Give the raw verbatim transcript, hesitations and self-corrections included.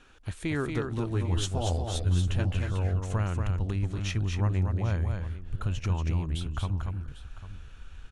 I fear that Lily was false and intended her old friend to believe that she was running away because John Eames had come.